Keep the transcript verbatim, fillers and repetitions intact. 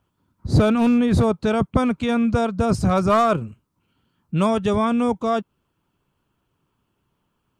सन उन्नीस सौ तिरपन के अंदर दस हज़ार नौजवानों का